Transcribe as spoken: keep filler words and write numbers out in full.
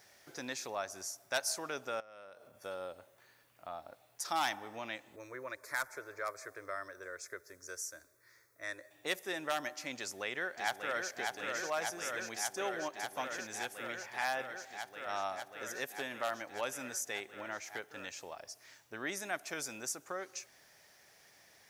initializes, that's sort of the, the uh, time we want to, when we want to capture the JavaScript environment that our script exists in. And if the environment changes later, after later, our script after initializes, after then we still want to function as if we had, uh, as if the environment was in the state when our script initialized. The reason I've chosen this approach